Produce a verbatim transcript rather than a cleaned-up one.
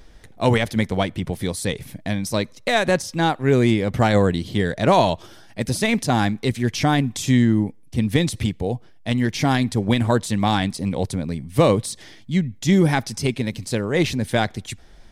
oh, we have to make the white people feel safe. And it's like, yeah, that's not really a priority here at all. At the same time, if you're trying to convince people and you're trying to win hearts and minds and ultimately votes, you do have to take into consideration the fact that you